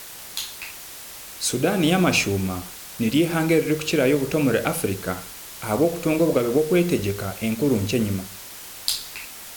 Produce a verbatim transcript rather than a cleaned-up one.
Sudani y'amashuuma niryo ihanga eriri kukirayo obuto muri Africa ahabw'okutunga obugabe bw'okwetegeka enkuru nky'enyima.